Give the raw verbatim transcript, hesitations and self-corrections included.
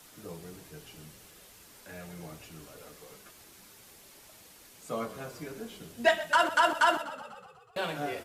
over in the kitchen, and we want you to write our book. So I passed the audition. That, I'm, I'm, I'm gonna get.